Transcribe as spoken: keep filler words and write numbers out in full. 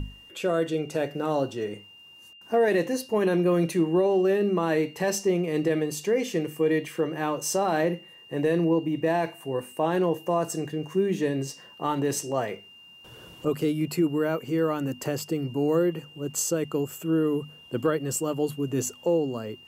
Charging technology. Alright, at this point I'm going to roll in my testing and demonstration footage from outside, and then we'll be back for final thoughts and conclusions on this light. Okay YouTube, we're out here on the testing board. Let's cycle through the brightness levels with this Olight.